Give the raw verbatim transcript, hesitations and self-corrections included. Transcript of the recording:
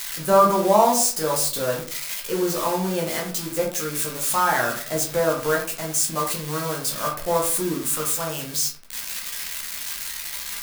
Though the walls still stood, it was only an empty victory for the fire, as bare brick and smoking ruins are poor food for flames.